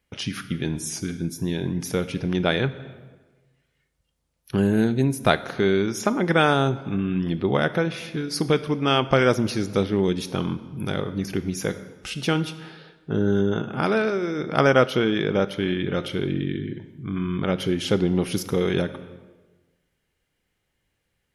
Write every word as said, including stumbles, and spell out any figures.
achievki, więc, więc nie, nic to raczej tam nie daje. Więc tak, sama gra nie była jakaś super trudna. Parę razy mi się zdarzyło gdzieś tam w niektórych miejscach przyciąć, ale, ale raczej, raczej, raczej, raczej szedłem mimo wszystko jak